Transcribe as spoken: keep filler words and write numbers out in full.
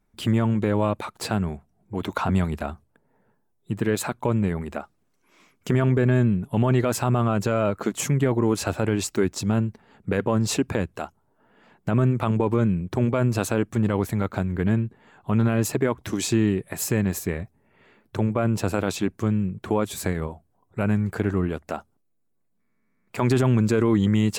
김영배와 박찬우 모두 가명이다. 이들의 사건 내용이다. 김영배는 어머니가 사망하자 그 충격으로 자살을 시도했지만 매번 실패했다. 남은 방법은 동반 자살뿐이라고 생각한 그는 어느 날 새벽 두 시 에스엔에스에 동반 자살하실 분 도와주세요 라는 글을 올렸다. 경제적 문제로 이미